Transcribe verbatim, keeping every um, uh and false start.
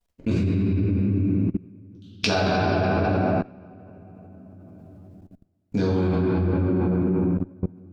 Claro. De una.